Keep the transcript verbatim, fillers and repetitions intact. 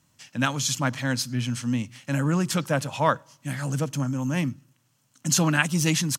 And that was just my parents' vision for me. And I really took that to heart. You know, I gotta live up to my middle name. And so when accusations